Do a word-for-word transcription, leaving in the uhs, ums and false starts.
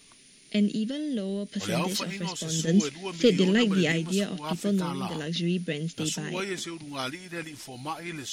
An even lower percentage of respondents said they like the idea of people knowing the luxury brands they buy.